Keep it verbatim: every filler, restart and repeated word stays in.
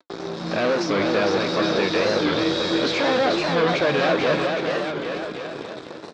That looks like that was fucked their day. Let's try it out. I haven't tried it out yet.